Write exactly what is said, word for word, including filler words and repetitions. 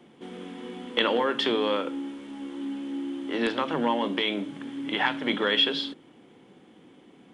In order to, uh, there's nothing wrong with being, you have to be gracious.